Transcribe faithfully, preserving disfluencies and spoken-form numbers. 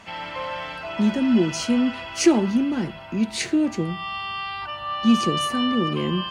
你的母亲赵一曼于车中，一九三六年